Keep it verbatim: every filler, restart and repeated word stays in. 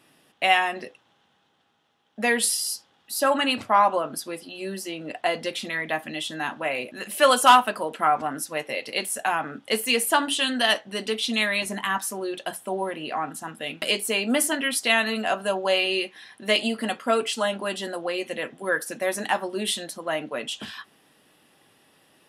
And there's so many problems with using a dictionary definition that way. Philosophical problems with it. It's um, it's the assumption that the dictionary is an absolute authority on something. It's a misunderstanding of the way that you can approach language and the way that it works, that there's an evolution to language.